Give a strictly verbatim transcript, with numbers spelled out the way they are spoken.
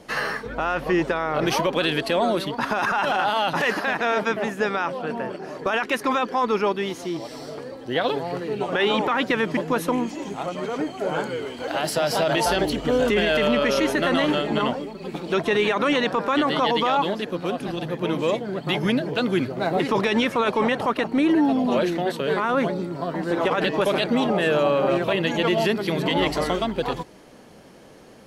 Ah putain. Ah mais je suis pas prêt d'être vétéran moi aussi. Un peu plus de marche peut-être. Bon alors qu'est-ce qu'on va prendre aujourd'hui ici? Des gardons. Bah, il paraît qu'il n'y avait plus de poissons. Ah ça, ça a baissé un petit peu. T'es euh... venu pêcher cette non, année? Non, non, non, non. Donc il y a des gardons, il y a des popones encore au bord? Il y a des gardons, des popones, toujours des popones au bord. Des gouines, plein de gouines. Et pour gagner, il faudra combien? trois à quatre mille ou... Ouais je pense, ouais. Ah oui. Il y aura des poissons. trois à quatre mille mais euh, après il y, y a des dizaines qui vont se gagner avec cinq cents grammes peut-être.